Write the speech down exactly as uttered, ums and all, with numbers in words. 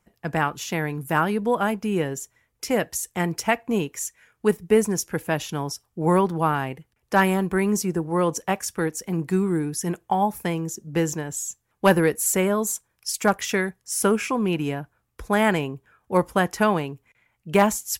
about sharing valuable ideas, tips, and techniques with business professionals worldwide. Diane brings you the world's experts and gurus in all things business. Whether it's sales, structure, social media, planning, or plateauing, guests